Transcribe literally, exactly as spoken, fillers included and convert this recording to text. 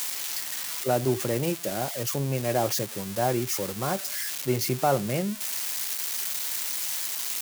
La dufrenita és un mineral secundari format principalment